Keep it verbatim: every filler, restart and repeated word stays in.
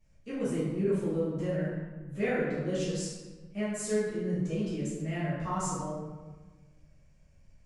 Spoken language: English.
It was a beautiful little dinner, very delicious, and served in the daintiest manner possible.